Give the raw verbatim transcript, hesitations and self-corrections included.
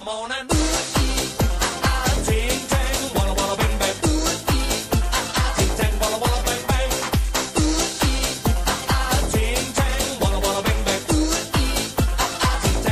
Wanna do it, ah ah, ting tang, walla walla bang bang. Do it, ah ah, ting tang, walla walla bang bang. Do it, ah ah, ting tang, walla walla bang bang. Do it, ah ah, ting tang.